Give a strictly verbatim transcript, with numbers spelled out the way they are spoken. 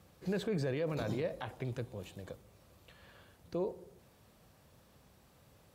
ने इसको एक ज़रिया बना लिया है एक्टिंग तक पहुंचने का। तो